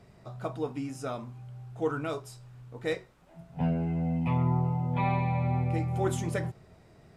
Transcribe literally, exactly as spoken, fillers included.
a couple of these um, quarter notes. Okay. Okay, fourth string, second.